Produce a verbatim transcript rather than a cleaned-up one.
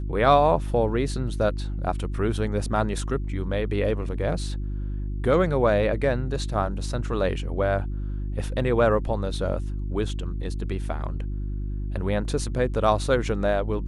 We are, for reasons that, after perusing this manuscript, you may be able to guess, going away again this time to Central Asia, where, if anywhere upon this earth, wisdom is to be found, and we anticipate that our sojourn there will